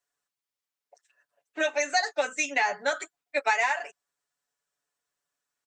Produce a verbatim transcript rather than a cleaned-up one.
Pero pensá las consignas, no te que parar